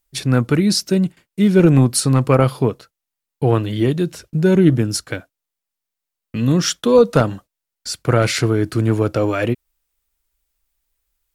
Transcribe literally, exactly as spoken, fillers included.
на пристань и вернуться на пароход. Он едет до Рыбинска. «Ну что там?» – спрашивает у него товарищ.